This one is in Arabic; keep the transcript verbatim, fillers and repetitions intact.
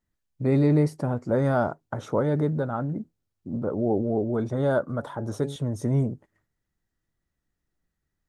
بلاي ليست هتلاقيها عشوائية جدا عندي، ب- و- و- واللي هي ما اتحدثتش من سنين.